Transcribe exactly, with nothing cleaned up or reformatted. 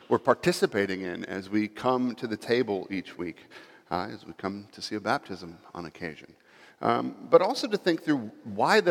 we're participating in as we come to the table each week, uh, as we come to see a baptism on occasion. Um, but also to think through why the